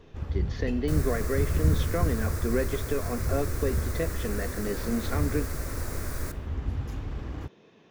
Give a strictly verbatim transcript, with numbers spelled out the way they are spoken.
sending vibrations strong enough to register on earthquake detection mechanisms hundreds